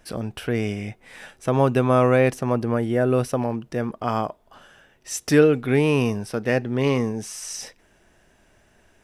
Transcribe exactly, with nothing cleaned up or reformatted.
on tray. Some of them are red, some of them are yellow, some of them are still green. So that means